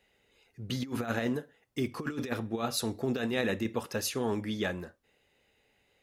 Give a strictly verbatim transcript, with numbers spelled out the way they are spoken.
Billaud-Varenne et Collot d'Herbois sont condamnés à la déportation en Guyane.